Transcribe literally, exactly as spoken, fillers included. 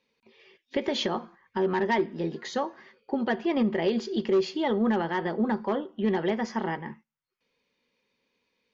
Fet això, el margall i el llicsó competien entre ells i creixia alguna vegada una col i una bleda serrana.